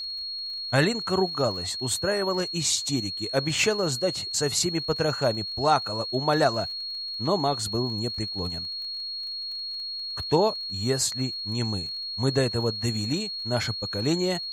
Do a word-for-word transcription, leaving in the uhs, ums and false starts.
Алинка ругалась, устраивала истерики, обещала сдать со всеми потрохами, плакала, умоляла, но Макс был непреклонен. Кто, если не мы? Мы до этого довели наше поколение